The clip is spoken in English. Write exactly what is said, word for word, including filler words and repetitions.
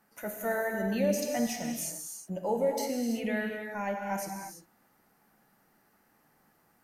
Prefer the nearest entrance, an over two meter high passageway.